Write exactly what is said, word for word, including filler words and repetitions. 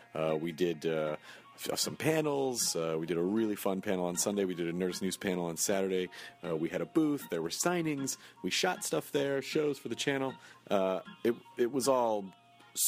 Uh, we did uh, some panels. Uh, we did a really fun panel on Sunday. We did a Nerdist News panel on Saturday. Uh, we had a booth. There were signings. We shot stuff there, shows for the channel. Uh, it it was all